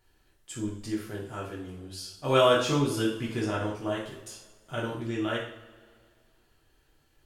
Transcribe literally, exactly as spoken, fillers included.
two different avenues. Well, I chose it because I don't like it. I don't really like